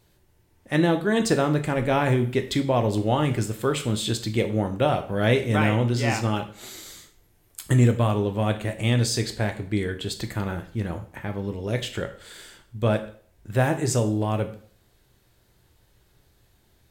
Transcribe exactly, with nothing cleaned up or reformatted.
And now, granted, I'm the kind of guy who get two bottles of wine because the first one's just to get warmed up, right? You right. know, this yeah. is not, I need a bottle of vodka and a six pack of beer just to kind of, you know, have a little extra. But that is a lot of,